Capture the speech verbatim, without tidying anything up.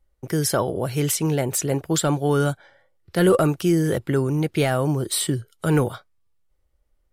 sænkede sig over Helsinglands landbrugsområder, der lå omgivet af blånende bjerge mod syd og nord.